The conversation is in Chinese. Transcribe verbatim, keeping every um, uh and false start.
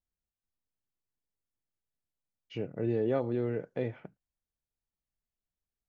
是，而且要不就是哎